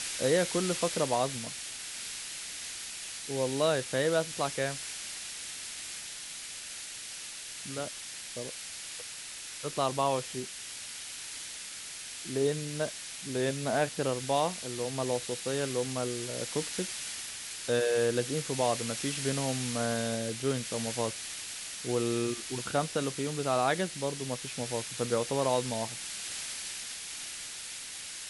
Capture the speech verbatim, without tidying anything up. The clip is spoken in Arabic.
هي كل فقرة بعظمة. والله فهي بقى تطلع كام؟ لا خلاص، تطلع أربعة وعشرين. لأن لأن آخر أربعة اللي هما الوسطية اللي هما الكوكسكس آه لازقين في بعض، مفيش بينهم آه جوينتس أو مفاصل. وال... والخمسة اللي فيهم بتاع العجز برضو مفيش مفاصل، فبيعتبر عظمة واحدة.